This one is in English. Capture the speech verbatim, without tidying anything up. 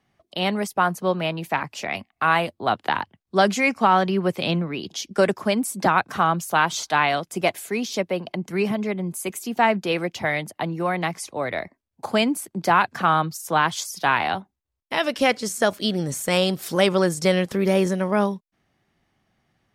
and responsible manufacturing. I love that. Luxury quality within reach. Go to quince.com slash style to get free shipping and three sixty-five day returns on your next order. Quince.com slash style. Ever catch yourself eating the same flavorless dinner three days in a row?